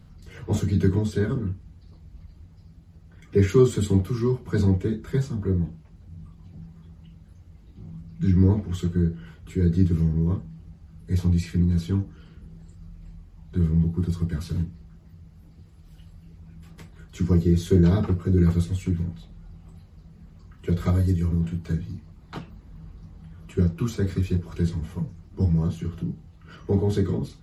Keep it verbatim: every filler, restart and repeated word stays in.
En ce qui te concerne, les choses se sont toujours présentées très simplement. Du moins pour ce que tu as dit devant moi, et sans discrimination devant beaucoup d'autres personnes. Tu voyais cela à peu près de la façon suivante. Tu as travaillé durement toute ta vie. Tu as tout sacrifié pour tes enfants, pour moi surtout. En conséquence,